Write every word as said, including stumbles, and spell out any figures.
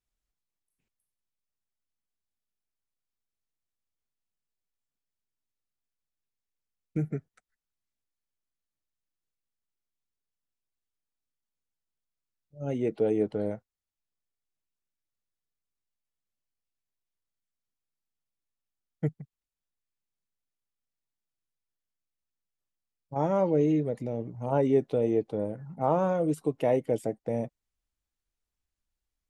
हाँ, ये तो है, ये तो है। हाँ वही मतलब, हाँ ये तो है, ये तो है। हाँ अब इसको क्या ही कर सकते हैं।